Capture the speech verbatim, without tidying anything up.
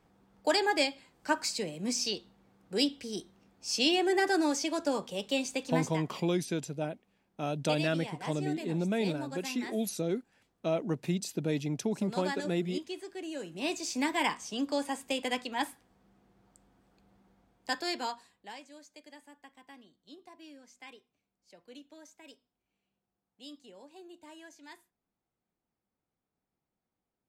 これまで各種 エムシー、ブイピー、シーエム などのお仕事を経験してきました。Hong Kong closer to that uh, dynamic economy in the mainland, but she also uh, repeats the Beijing talking point that maybe その場の雰囲気作りをイメージしながら進行させていただきます。例えば来場してくださった方にインタビューをしたり、食リポをしたり、臨機応変に対応します。